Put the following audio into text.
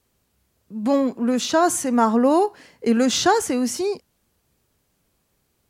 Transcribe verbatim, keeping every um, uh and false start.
Bon, le chat, c'est Marlowe, et le chat, c'est aussi